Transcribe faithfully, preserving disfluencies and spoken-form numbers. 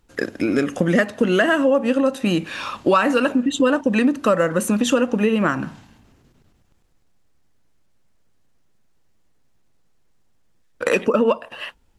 القبليات كلها هو بيغلط فيه. وعايز اقول لك مفيش ولا قبليه متكرر، بس مفيش ولا قبليه ليه معنى. هو